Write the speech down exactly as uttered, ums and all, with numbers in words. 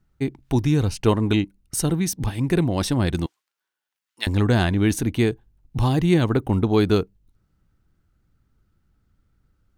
പുതിയ റെസ്റ്റോറന്റിൽ സർവീസ് ഭയങ്കര മോശമായിരുന്നു. ഞങ്ങളുടെ ആനിവേഴ്സറിക്ക് ഭാര്യയെ അവിടെ കൊണ്ടുപോയത്